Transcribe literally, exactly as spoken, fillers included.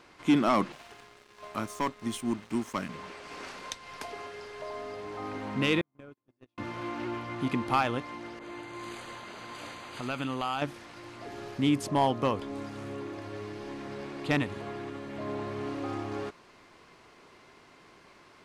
Looking out, I thought this would do fine. Native knows position. He can pilot. Eleven alive. Need small boat. Kennedy.